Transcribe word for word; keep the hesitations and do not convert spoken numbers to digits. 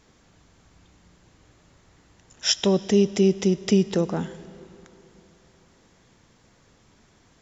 что ты ты ты ты только